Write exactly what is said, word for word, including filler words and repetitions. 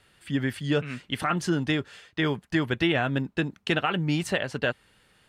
fire v fire mm. i fremtiden. Det er, jo, det, er jo, det er jo, hvad det er, men den generelle meta, altså der